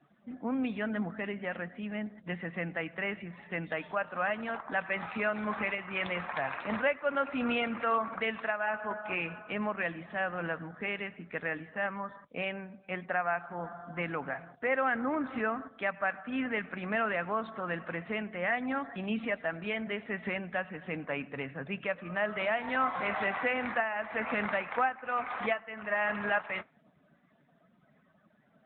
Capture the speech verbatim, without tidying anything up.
Un millón de mujeres ya reciben de sesenta y tres y sesenta y cuatro años la pensión Mujeres Bienestar. En reconocimiento del trabajo que hemos realizado las mujeres y que realizamos en el trabajo del hogar. Pero anuncio que a partir del primero de agosto del presente año inicia también de sesenta a sesenta y tres. Así que a final de año de sesenta a sesenta y cuatro ya tendrán la pensión.